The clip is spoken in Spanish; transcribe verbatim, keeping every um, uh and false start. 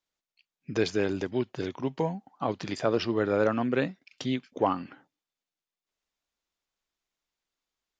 Desde el debut del grupo, ha utilizado su verdadero nombre Ki Kwang.